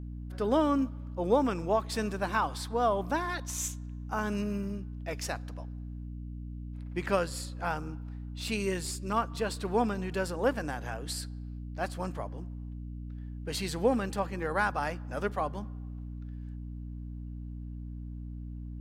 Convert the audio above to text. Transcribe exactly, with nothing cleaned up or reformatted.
alone, a woman walks into the house. Well, that's unacceptable because um, she is not just a woman who doesn't live in that house. That's one problem. But she's a woman talking to a rabbi, another problem.